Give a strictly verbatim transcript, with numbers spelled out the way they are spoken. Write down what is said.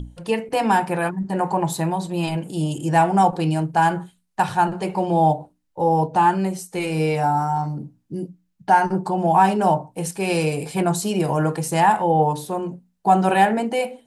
cualquier tema que realmente no conocemos bien y, y da una opinión tan tajante como, o tan, este, am, n- tan como, ay no, es que genocidio o lo que sea, o son, cuando realmente